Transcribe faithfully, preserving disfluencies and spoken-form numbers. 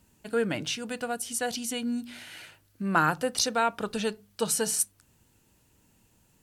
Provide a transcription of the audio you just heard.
jakoby menší ubytovací zařízení. Máte třeba, protože to se